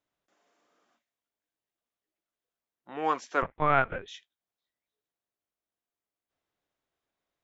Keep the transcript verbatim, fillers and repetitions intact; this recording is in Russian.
монстр падальщик